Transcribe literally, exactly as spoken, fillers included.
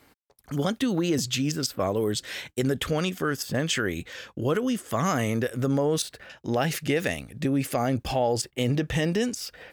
What do we as Jesus followers in the twenty-first century, what do we find the most life-giving? Do we find Paul's independence